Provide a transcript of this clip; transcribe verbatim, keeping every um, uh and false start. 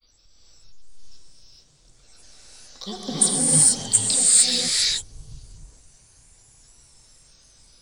Как